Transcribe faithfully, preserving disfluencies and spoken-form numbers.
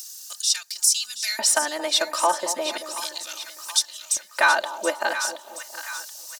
shall conceive and bear a son, and they shall call his name God with us.